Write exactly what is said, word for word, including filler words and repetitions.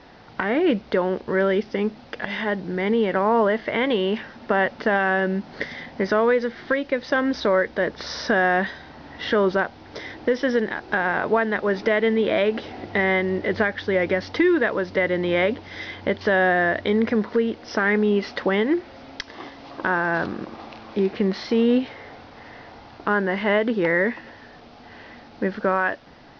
I don't really think I had many at all, if any, but um, there's always a freak of some sort that uh, shows up. This is an, uh, one that was dead in the egg, and it's actually, I guess, two that was dead in the egg. It's a incomplete Siamese twin. Um, you can see on the head here, we've got